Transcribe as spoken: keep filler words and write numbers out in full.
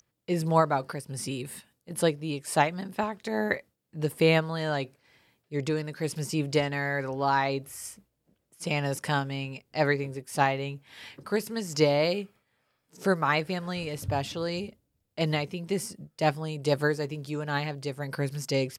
is more about Christmas Eve. It's like the excitement factor, the family, like you're doing the Christmas Eve dinner, the lights, Santa's coming, everything's exciting. Christmas Day, for my family especially, and I think this definitely differs. I think you and I have different Christmas Day